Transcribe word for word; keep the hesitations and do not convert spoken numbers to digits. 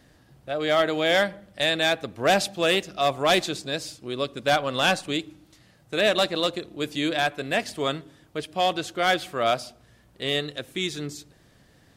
that we are to wear, and at the breastplate of righteousness. We looked at that one last week. Today I'd like to look at, with you at the next one, which Paul describes for us in Ephesians